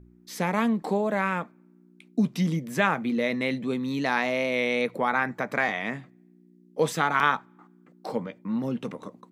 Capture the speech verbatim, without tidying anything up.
sarà ancora utilizzabile nel duemilaquarantatré? O sarà, come molto poco